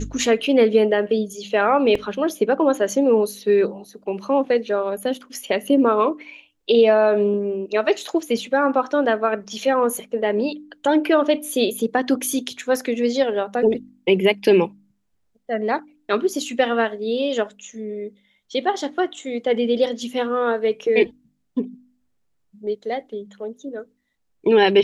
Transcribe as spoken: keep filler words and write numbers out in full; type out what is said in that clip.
du coup, chacune, elles viennent d'un pays différent, mais franchement, je sais pas comment ça se fait, mais on se, on se comprend en fait. Genre, ça, je trouve c'est assez marrant. Et, euh, et en fait, je trouve que c'est super important d'avoir différents cercles d'amis, tant que en fait, c'est c'est pas toxique. Tu vois ce que je veux dire? Genre, tant que Oui, exactement. là. Et en plus, c'est super varié. Genre, tu. Je sais pas, à chaque fois, tu as des délires différents avec euh, Oui. mes t'es tranquille, hein. Ouais, ben,